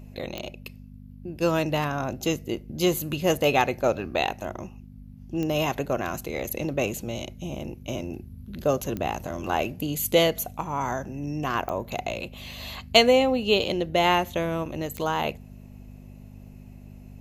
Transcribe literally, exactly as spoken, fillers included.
their neck, going down just just because they got to go to the bathroom. And they have to go downstairs in the basement and and go to the bathroom. Like, these steps are not okay. And then we get in the bathroom and it's like,